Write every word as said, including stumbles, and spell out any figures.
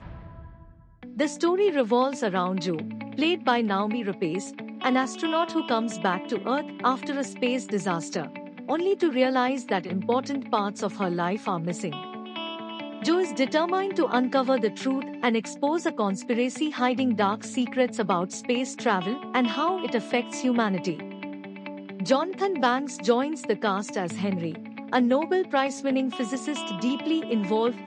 The story revolves around Jo, played by Naomi Rapace, an astronaut who comes back to Earth after a space disaster, only to realize that important parts of her life are missing. Jo is determined to uncover the truth and expose a conspiracy hiding dark secrets about space travel and how it affects humanity. Jonathan Banks joins the cast as Henry, a Nobel Prize-winning physicist deeply involved